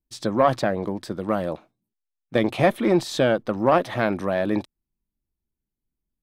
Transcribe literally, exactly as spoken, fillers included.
at a right angle to the rail. Then carefully insert the right handrail into